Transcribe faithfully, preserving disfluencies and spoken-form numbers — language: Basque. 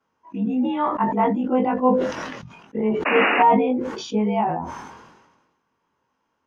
Pirinio Atlantikoetako prefetaren xedea da.